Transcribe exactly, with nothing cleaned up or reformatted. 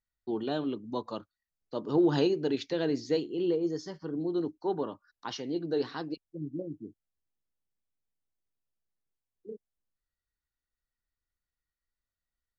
ولا يملك بقر. طب هو هيقدر يشتغل ازاي الا اذا سافر المدن الكبرى عشان يقدر يحقق اهدافه؟